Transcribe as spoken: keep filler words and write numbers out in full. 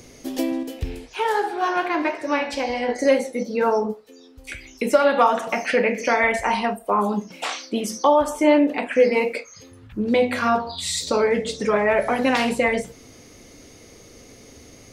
Hello everyone, welcome back to my channel. Today's video is all about acrylic dryers. I have found these awesome acrylic makeup storage dryer organizers.